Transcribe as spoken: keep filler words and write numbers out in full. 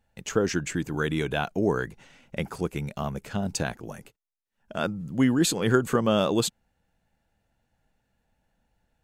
at treasured truth radio dot org and clicking on the contact link. Uh, we recently heard from a listener